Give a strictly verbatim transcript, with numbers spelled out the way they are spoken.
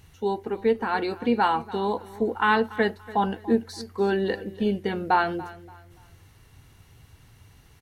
Suo proprietario privato fu Alfred von Uexkll-Gyldenband.